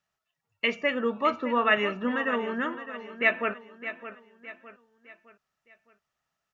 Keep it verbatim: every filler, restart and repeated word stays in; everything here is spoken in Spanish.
Este grupo tuvo varios número uno de acuerdo, de acuerdo, de acuerdo, de acuerdo, de acuerdo.